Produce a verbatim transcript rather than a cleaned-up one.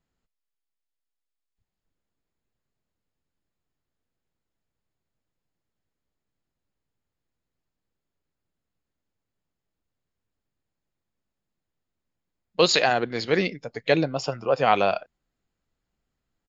بص، انا بالنسبه لي انت بتتكلم مثلا دلوقتي على